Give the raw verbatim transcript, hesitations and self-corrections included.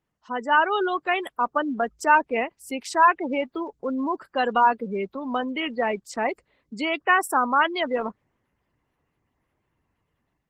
हजारो लोकनि अपन बच्चाकेँ शिक्षाक हेतु उन्मुख करबाक हेतु मन्दिर जाइत छथि, जे एकटा सामान्य व्यव